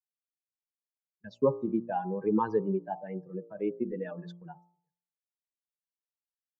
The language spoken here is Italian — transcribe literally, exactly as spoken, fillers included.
La sua attività non rimase limitata entro le pareti delle aule scolastiche.